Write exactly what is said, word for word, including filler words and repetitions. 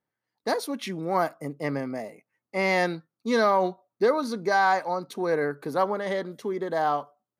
That's what you want in M M A. And, you know, there was a guy on Twitter, because I went ahead and tweeted out